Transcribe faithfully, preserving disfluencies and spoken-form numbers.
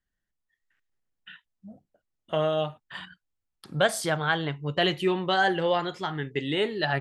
اه. بس يا معلم، وتالت يوم بقى اللي هو هنطلع من بالليل